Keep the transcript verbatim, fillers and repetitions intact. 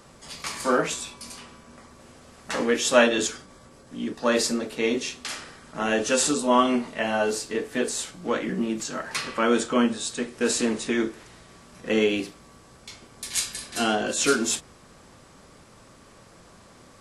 first, or which side is you place in the cage, uh, just as long as it fits what your needs are. If I was going to stick this into a uh, certain